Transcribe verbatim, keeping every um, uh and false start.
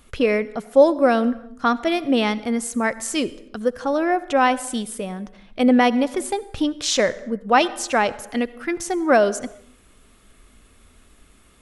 appeared a full-grown, confident man in a smart suit of the color of dry sea sand, in a magnificent pink shirt with white stripes and a crimson rose